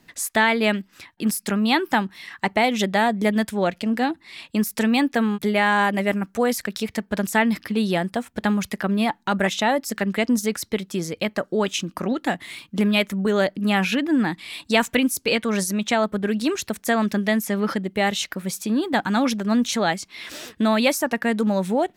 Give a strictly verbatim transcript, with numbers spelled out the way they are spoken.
стали инструментом, опять же, да, для нетворкинга, инструментом для, наверное, поиска каких-то потенциальных клиентов, потому что ко мне обращаются конкретно за экспертизой. Это очень круто. Для меня это было неожиданно. Я, в принципе, это уже замечала по другим, что в целом тенденция выхода пиарщиков из тени, да, она уже давно началась. Но я всегда такая думала, вот,